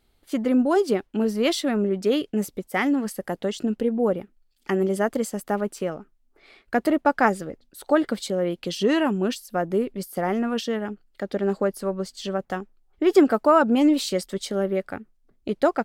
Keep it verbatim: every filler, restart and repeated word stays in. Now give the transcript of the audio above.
В FitDreamBody мы взвешиваем людей на специальном высокоточном приборе, анализаторе состава тела, который показывает, сколько в человеке жира, мышц, воды, висцерального жира, который находится в области живота. Видим, какой обмен веществ у человека и то, как